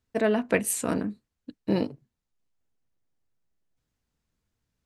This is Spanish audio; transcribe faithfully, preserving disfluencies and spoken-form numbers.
Pero las personas. Mm,